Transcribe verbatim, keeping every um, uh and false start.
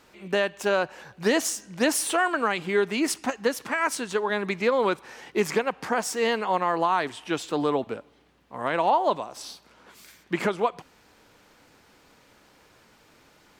that uh, this this sermon right here, these this passage that we're going to be dealing with is going to press in on our lives just a little bit. All right, all of us. Because what